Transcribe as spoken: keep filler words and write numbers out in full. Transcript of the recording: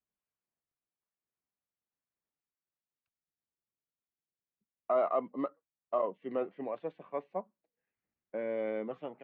اه آه، م- آه، في م- في مؤسسه خاصه. آه، مثلا